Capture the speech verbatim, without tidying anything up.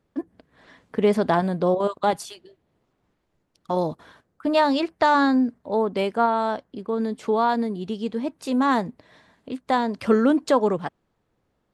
그래서 나는 너가 지금, 어, 그냥 일단, 어, 내가 이거는 좋아하는 일이기도 했지만, 일단 결론적으로